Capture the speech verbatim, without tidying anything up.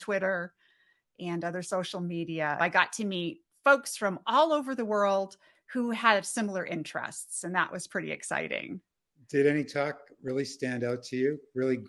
Twitter and other social media, I got to meet folks from all over the world who had similar interests. And that was pretty exciting. Did any talk really stand out to you? Really